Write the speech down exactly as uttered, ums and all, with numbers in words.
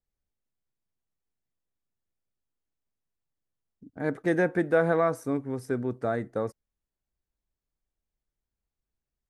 É porque depende da relação que você botar e tal.